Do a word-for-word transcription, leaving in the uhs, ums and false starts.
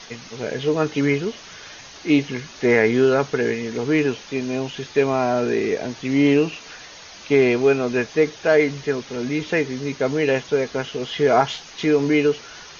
O sea, es un antivirus y te ayuda a prevenir los virus. Tiene un sistema de antivirus que, bueno, detecta y neutraliza y te indica, mira, esto de acaso ha sido un virus,